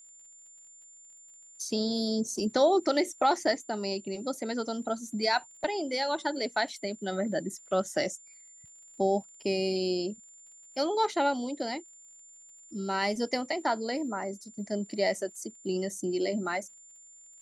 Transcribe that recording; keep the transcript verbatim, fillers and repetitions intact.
Sim, sim. Tô, tô nesse processo também, é que nem você, mas eu tô no processo de aprender a gostar de ler. Faz tempo, na verdade, esse processo. Porque eu não gostava muito, né? Mas eu tenho tentado ler mais. Tô tentando criar essa disciplina, assim, de ler mais.